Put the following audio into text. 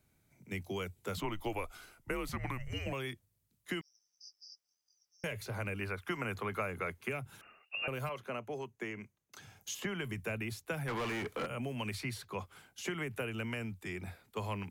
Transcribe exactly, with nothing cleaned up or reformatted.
Niin kuin, että se oli kova. Meillä oli semmoinen, mulla oli yhdeksän hänen lisäksi, kymmenet oli kaiken kaikkiaan. Oli hauskana, puhuttiin Sylvitädistä, joka oli äh, mummoni sisko. Sylvitädille mentiin tuohon